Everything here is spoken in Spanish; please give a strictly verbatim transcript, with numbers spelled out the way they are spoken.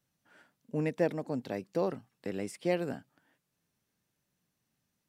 un eterno contradictor de la izquierda.